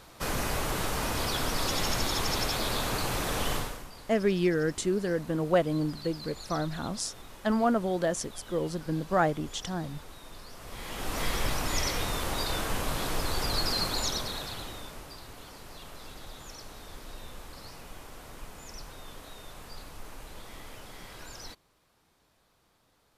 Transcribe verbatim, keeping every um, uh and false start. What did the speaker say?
Every year or two there had been a wedding in the big brick farmhouse, and one of old Essex girls had been the bride each time.